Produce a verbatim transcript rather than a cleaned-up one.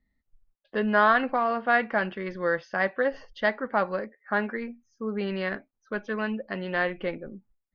The non-qualified countries were Cyprus, Czech Republic, Hungary, Slovenia, Switzerland and United Kingdom.